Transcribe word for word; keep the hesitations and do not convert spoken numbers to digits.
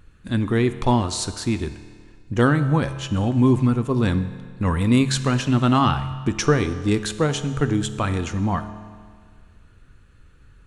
and grave pause succeeded, during which no movement of a limb nor any expression of an eye betrayed the expression produced by his remark.